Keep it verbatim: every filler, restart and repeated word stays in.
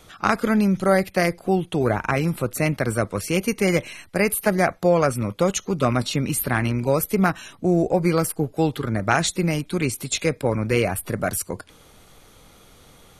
Akronim projekta je Kultura, a Infocentar za posjetitelje predstavlja polaznu točku domaćim i stranim gostima u obilasku kulturne baštine i turističke ponude Jastrebarskog.